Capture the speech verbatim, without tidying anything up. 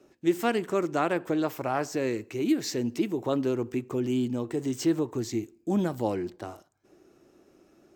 mi fa ricordare quella frase che io sentivo quando ero piccolino, che dicevo così: una volta.